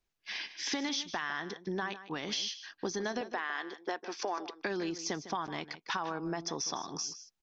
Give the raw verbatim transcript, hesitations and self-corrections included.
Finnish band Nightwish was another band that performed early symphonic power metal songs.